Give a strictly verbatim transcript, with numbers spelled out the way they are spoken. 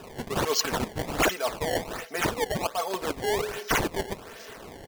des choses que je vous dis là-dedans, mais selon la parole de Dieu,